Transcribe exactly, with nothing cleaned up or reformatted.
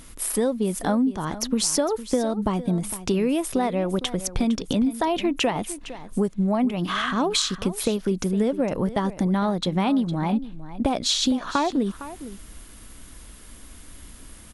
Sylvia's own thoughts were so filled by the mysterious letter which was pinned inside her dress, with wondering how she could safely deliver it without the knowledge of anyone, that she hardly